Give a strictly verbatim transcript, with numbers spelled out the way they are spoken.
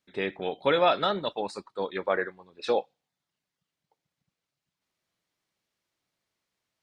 傾向。これは何の法則と呼ばれるものでしょ